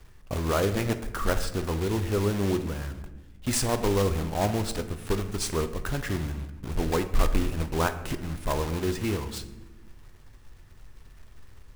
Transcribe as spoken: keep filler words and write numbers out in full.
Arriving at the crest of a little hill in the woodland, he saw below him, almost at the foot of the slope, a countryman with a white puppy and a black kitten following at his heels.